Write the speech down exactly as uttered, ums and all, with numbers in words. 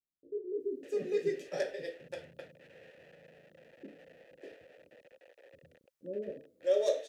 Look at that. Now watch.